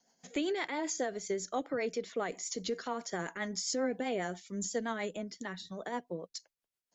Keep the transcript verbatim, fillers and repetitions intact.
Athena Air Services operated flights to Jakarta and Surabaya from Senai International Airport.